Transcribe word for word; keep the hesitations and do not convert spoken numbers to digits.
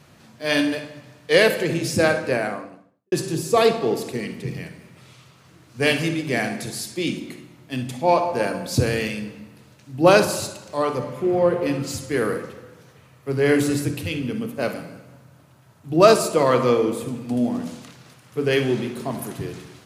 And after he sat down, his disciples came to him. Then he began to speak and taught them, saying, "Blessed are the poor in spirit, for theirs is the kingdom of heaven. Blessed are those who mourn, for they will be comforted.